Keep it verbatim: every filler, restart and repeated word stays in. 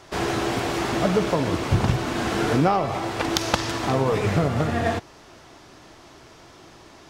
at the pommel. And now I work.